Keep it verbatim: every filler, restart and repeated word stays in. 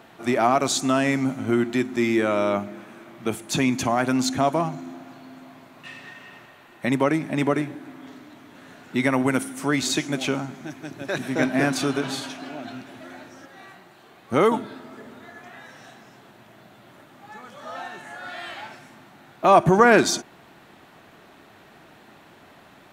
The artist's name who did the, uh, the Teen Titans cover? Anybody? Anybody? You're going to win a free signature if you can answer this. Who? Ah, Perez.